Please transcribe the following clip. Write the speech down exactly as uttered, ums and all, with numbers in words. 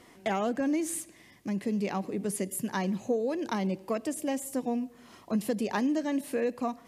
Ärgernis, man könnte auch übersetzen ein Hohn, eine Gotteslästerung und für die anderen Völker